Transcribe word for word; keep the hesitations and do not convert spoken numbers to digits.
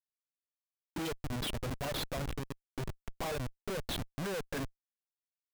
Bastante